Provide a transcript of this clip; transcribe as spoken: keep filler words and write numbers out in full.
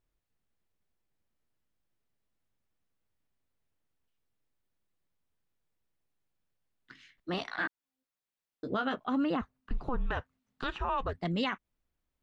ไม่อ่ะรู้สึกว่าแบบอ๋อไม่อยากเป็นคนแบบก็ชอบอะแต่ไม่อยาก